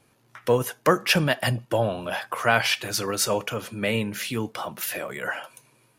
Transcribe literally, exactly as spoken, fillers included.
Both "Bertram" and "Bong" crashed as a result of main fuel pump failure.